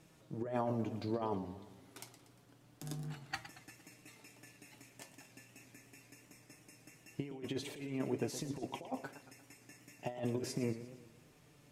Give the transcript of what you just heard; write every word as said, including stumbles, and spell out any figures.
round drum. Here we're just feeding it with a simple clock and listening